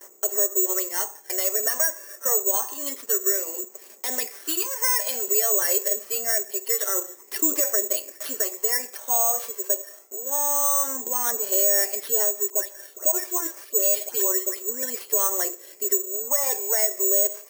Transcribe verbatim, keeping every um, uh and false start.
of her blowing up, and I remember her walking into the room, and like seeing her in real life and seeing her in pictures are two different things. She's like very tall, she's just like long blonde hair, and she has this like close to her skin, she wears like really strong, like these red, red lips,